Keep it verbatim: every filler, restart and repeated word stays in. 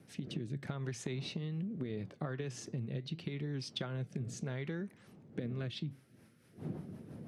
features a conversation with artists and educators Jonathan Snyder, Ben Leshy.